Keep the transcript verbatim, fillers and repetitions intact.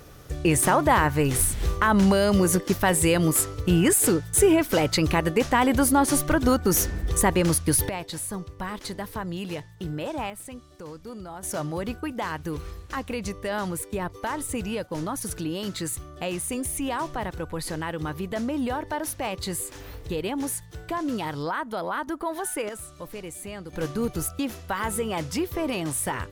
e saudáveis. Amamos o que fazemos e isso se reflete em cada detalhe dos nossos produtos. Sabemos que os pets são parte da família e merecem todo o nosso amor e cuidado. Acreditamos que a parceria com nossos clientes é essencial para proporcionar uma vida melhor para os pets. Queremos caminhar lado a lado com vocês, oferecendo produtos que fazem a diferença.